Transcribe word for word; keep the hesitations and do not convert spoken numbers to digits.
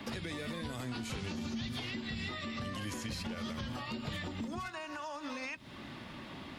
Ebe yarın hangi şöyle İngiliz işlerden. One and only